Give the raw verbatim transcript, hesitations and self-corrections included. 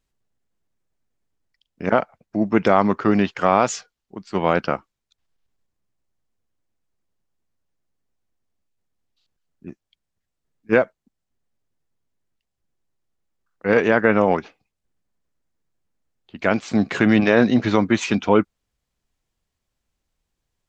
Ja, Bube, Dame, König, Gras und so weiter. Ja, ja, ja, genau. Die ganzen Kriminellen irgendwie so ein bisschen toll.